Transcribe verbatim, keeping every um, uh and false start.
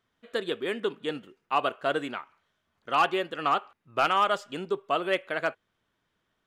தெரிய வேண்டும் என்று அவர் கருதினார். ராஜேந்திரநாத் பனாரஸ் இந்து பல்கலைக்கழக